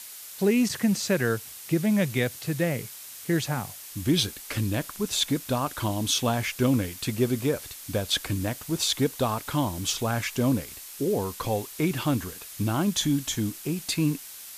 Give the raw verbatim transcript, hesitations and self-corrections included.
Please consider giving a gift today. Here's how. Visit connectwithskip.com slash donate to give a gift. That's connectwithskip.com slash donate. Or call eight hundred, nine two two, one eight